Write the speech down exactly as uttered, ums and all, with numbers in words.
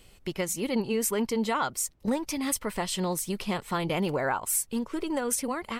Because you didn't use LinkedIn Jobs. LinkedIn has professionals you can't find anywhere else, including those who aren't